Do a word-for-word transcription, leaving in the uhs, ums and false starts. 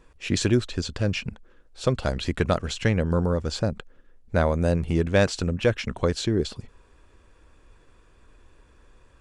She seduced his attention. Sometimes he could not restrain a murmur of assent. Now and then he advanced an objection quite seriously.